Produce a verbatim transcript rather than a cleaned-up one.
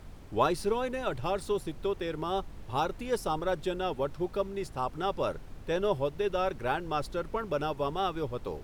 વાઈસરોયને અઢારસો સિત્તોતેરમાં ભારતીય સામ્રાજ્યના વટહુકમની સ્થાપના પર તેનો હોદ્દેદાર ગ્રાન્ડ માસ્ટર પણ બનાવવામાં આવ્યો હતો.